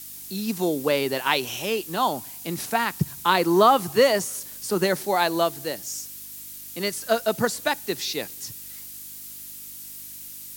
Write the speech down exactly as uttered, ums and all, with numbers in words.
evil way that I hate. No, in fact, I love this, so therefore I love this. And it's a, a perspective shift.